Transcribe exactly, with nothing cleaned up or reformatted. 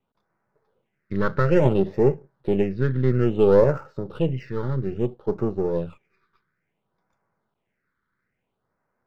Il apparaît en effet que les euglénozoaires sont très différents des autres protozoaires.